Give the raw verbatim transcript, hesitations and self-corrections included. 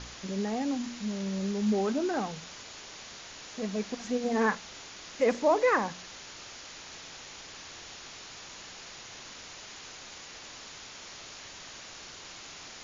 né? No, no, no molho, não. Você vai cozinhar, refogar.